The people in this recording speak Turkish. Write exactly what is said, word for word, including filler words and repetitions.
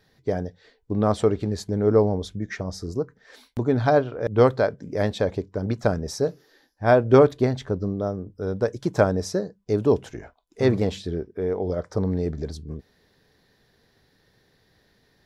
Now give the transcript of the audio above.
Yani bundan sonraki nesillerin öyle olmaması büyük şanssızlık. Bugün her dört genç erkekten bir tanesi, her dört genç kadından da iki tanesi evde oturuyor. Ev gençleri olarak tanımlayabiliriz bunu.